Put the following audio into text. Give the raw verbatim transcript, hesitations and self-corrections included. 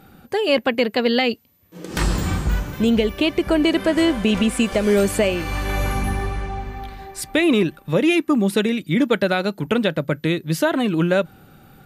ஏற்பட்டிருக்கவில்லை. நீங்கள் கேட்டுக்கொண்டிருப்பது பிபிசி தமிழோசை. ஸ்பெயினில் வரி ஏய்ப்பு மோசடியில் ஈடுபட்டதாக குற்றஞ்சாட்டப்பட்டு விசாரணையில் உள்ள